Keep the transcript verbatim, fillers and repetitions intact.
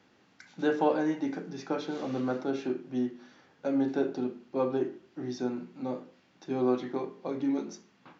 therefore any discussion on the matter should be admitted to the public reason not theological arguments